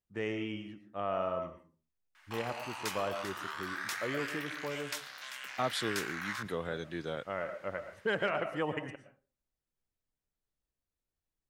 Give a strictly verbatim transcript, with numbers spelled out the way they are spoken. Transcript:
they um, they have to survive basically. Are you okay with spoilers? Absolutely, you can go ahead and do that. All right, all right. I feel like